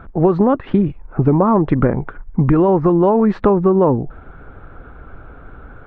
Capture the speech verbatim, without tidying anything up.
Was not he the mountebank, below the lowest of the low?